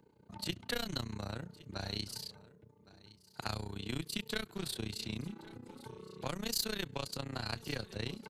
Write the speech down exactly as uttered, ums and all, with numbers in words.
चित्र नम्बर बाइस। आऊ यो चित्रको सोइसिन परमेश्वरले वचन हाती हतै